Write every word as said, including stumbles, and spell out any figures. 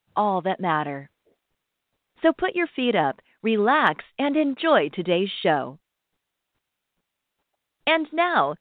all that matter. So put your feet up, relax, and enjoy today's show. And now,